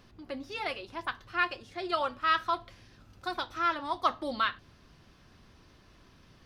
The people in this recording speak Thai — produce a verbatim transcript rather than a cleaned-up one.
มันเป็นที่อะไรกับอีกแค่ซักผ้ากับอีกแค่โยนผ้าเข้าเครื่องซักผ้าแล้วมันก็กดปุ่มอะ